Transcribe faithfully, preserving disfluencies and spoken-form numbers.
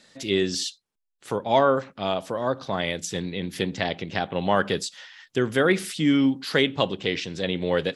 is for our uh, for our clients in, in fintech and capital markets, there are very few trade publications anymore that